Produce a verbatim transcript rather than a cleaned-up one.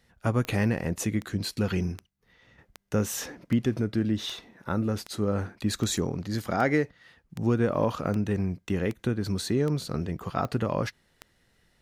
aber keine einzige Künstlerin. Das bietet natürlich Anlass zur Diskussion. Diese Frage wurde auch an den Direktor des Museums, an den Kurator der Ausstellung